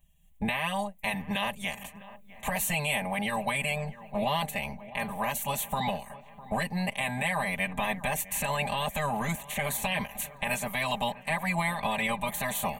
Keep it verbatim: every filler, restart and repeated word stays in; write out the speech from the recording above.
Now and not yet. Pressing in when you're waiting, wanting, and restless for more. Written and narrated by best-selling author Ruth Cho Simons and is available everywhere audiobooks are sold.